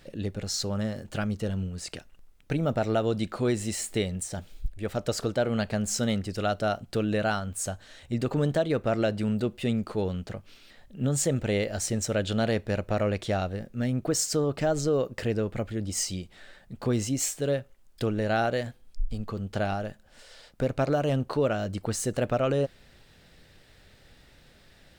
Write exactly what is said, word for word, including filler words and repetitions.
le persone tramite la musica. Prima parlavo di coesistenza. Vi ho fatto ascoltare una canzone intitolata Tolleranza. Il documentario parla di un doppio incontro. Non sempre ha senso ragionare per parole chiave, ma in questo caso credo proprio di sì. Coesistere, tollerare, incontrare. Per parlare ancora di queste tre parole